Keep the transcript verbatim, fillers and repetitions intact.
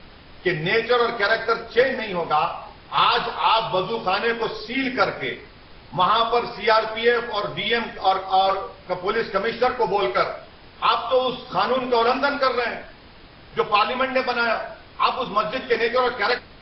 कि नेचर और character change नहीं होगा। आज आप वजूखाने को सील करके वहां पर सीआरपीएफ और डीएम और, और पुलिस कमिश्नर को बोलकर आप तो उस कानून का उल्लंघन कर रहे हैं जो पार्लियामेंट ने बनाया। आप उस मस्जिद के नेचर और कैरेक्टर